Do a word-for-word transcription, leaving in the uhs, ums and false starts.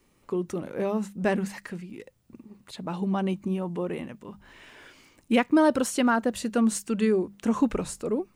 kulturu, jo, beru takový třeba humanitní obory, nebo jakmile prostě máte při tom studiu trochu prostoru,